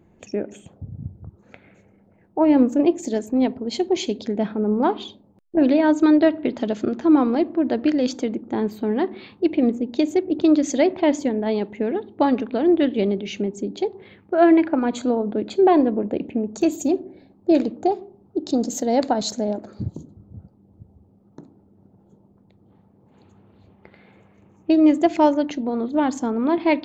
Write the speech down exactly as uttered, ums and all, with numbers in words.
Sürüyoruz. Oyamızın ilk sırasının yapılışı bu şekilde hanımlar. Böyle yazmanın dört bir tarafını tamamlayıp burada birleştirdikten sonra ipimizi kesip ikinci sırayı ters yönden yapıyoruz. Boncukların düz yöne düşmesi için. Bu örnek amaçlı olduğu için ben de burada ipimi keseyim. Birlikte ikinci sıraya başlayalım. Elinizde fazla çubuğunuz varsa hanımlar her